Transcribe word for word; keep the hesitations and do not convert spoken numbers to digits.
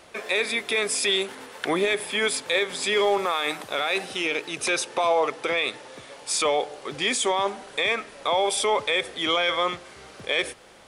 As you can see, we have fuse F zero nine right here. It says powertrain. So this one and also F eleven, F